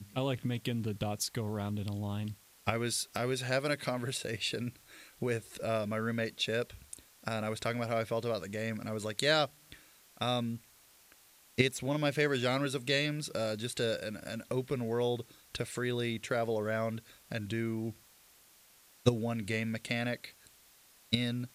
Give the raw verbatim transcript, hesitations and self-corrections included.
I like making the dots go around in a line. I was I was having a conversation with uh, my roommate Chip, and I was talking about how I felt about the game, and I was like, yeah, um, it's one of my favorite genres of games, uh, just a, an, an open world to freely travel around and do the one game mechanic in.